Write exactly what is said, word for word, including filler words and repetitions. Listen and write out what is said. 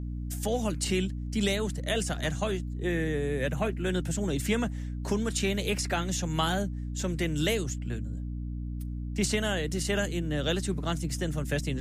forhold til de laveste. Altså, at højt, øh, at højt lønnede personer i et firma kun må tjene x gange så meget som den lavest lønnede. Det, sender, det sætter en relativ begrænsning i stedet for en fast